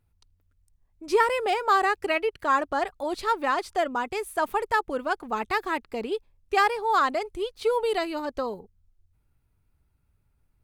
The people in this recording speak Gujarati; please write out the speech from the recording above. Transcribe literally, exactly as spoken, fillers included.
જ્યારે મેં મારા ક્રેડિટ કાર્ડ પર ઓછા વ્યાજ દર માટે સફળતાપૂર્વક વાટાઘાટ કરી ત્યારે હું આનંદથી ઝૂમી રહ્યો હતો.